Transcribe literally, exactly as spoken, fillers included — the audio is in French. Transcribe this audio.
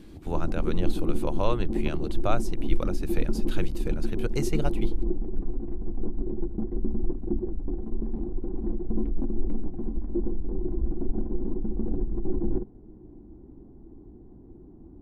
pour pouvoir intervenir sur le forum, et puis un mot de passe, et puis voilà, c'est fait, hein, c'est très vite fait l'inscription, et c'est gratuit.